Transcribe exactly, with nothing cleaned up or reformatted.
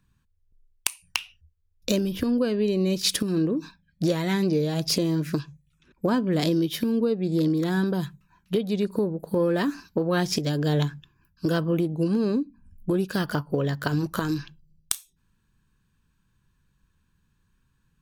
Emicungwa ebiri n'ekitundu gya langi eya kyenvu, wabula emicungwa ebiri emiramba gyo giriko obukoola obwa kiragala nga buli gumu guliko akakoola kamu kamu.